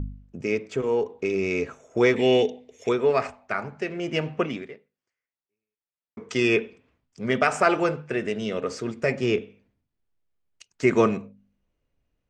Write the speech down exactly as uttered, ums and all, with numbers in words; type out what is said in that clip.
De hecho, eh, juego, juego bastante en mi tiempo libre, porque me pasa algo entretenido. Resulta que, que con